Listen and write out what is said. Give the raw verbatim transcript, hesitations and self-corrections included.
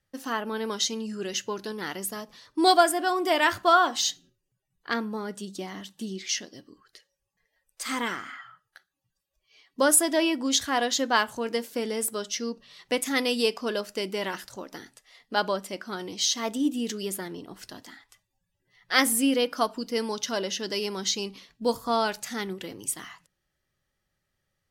به فرمان ماشین یورش برد و نره زد مواظب اون درخت باش. اما دیگر دیر شده بود. ترق. با صدای گوشخراش برخورد فلز با چوب به تنه یک کلفت درخت خوردند و با تکان شدیدی روی زمین افتادند. از زیر کاپوت مچاله شده ماشین بخار تنوره میزد.